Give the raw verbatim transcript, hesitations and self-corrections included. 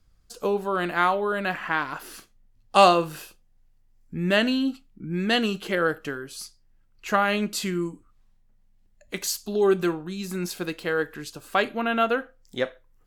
over an hour and a half of many, many characters trying to explore the reasons for the characters to fight one another. Yep.